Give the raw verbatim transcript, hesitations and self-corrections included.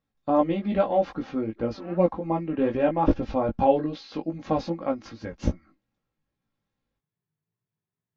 Armee wieder aufgefüllt, das Oberkommando der Wehrmacht befahl Paulus zur Umfassung anzusetzen.